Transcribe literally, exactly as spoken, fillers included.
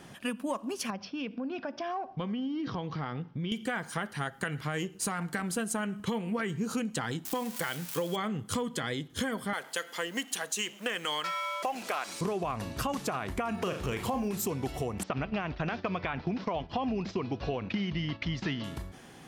หรือพวกมิจฉาชีพมูนี่ก็เจ้าบ่มีของขลังมีก้าคาถากันภัยสามกำสั้นๆท่องไว้ให้ขึ้นใจป้องกันระวังเข้าใจแคล้วคลาดจากภัยมิจฉาชีพแน่นอนป้องกันระวังเข้าใจการเปิดเผยข้อมูลส่วนบุคคลสำนักงานคณะกรรมการคุ้มครองข้อมูลส่วนบุคคล พี ดี พี ซี